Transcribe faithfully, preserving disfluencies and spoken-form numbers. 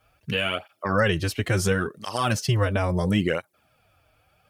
Yeah. Already, just because they're the hottest team right now in La Liga.